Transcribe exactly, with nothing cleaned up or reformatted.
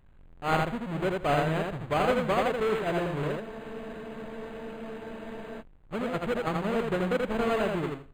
आर्थिक मुदत पाळण्यात वारंवार अपयश आल्यामुळे आणि अखेर आम्हाला दंड भरावा लागेल